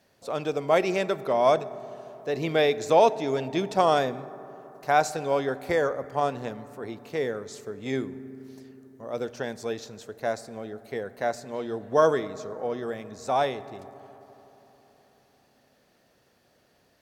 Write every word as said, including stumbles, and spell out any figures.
under the mighty hand of God, that he may exalt you in due time, casting all your care upon him, for he cares for you. Or other translations for casting all your care, casting all your worries or all your anxiety